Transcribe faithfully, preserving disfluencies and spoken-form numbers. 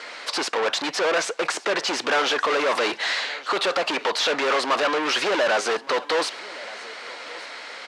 społecznicy oraz eksperci z branży kolejowej. Choć o takiej potrzebie rozmawiano już wiele razy, to to